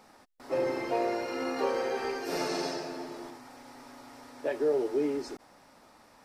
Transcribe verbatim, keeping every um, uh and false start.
That girl Louise